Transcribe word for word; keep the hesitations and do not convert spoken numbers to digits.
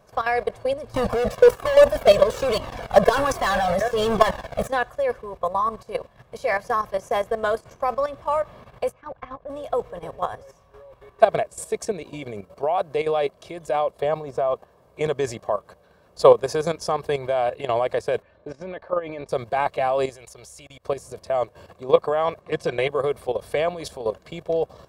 fired between the two groups before the fatal shooting. A gun was found on the scene, but it's not clear who it belonged to. The sheriff's office says the most troubling part is how out in the open it was. It happened at six in the evening, broad daylight, kids out, families out, in a busy park. So this isn't something that, you know, like I said, this isn't occurring in some back alleys in some seedy places of town. You look around, it's a neighborhood full of families, full of people,